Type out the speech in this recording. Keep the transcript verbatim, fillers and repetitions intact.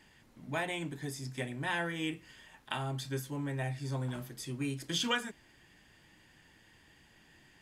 wedding because he's getting married um, to this woman that he's only known for two weeks. But she wasn't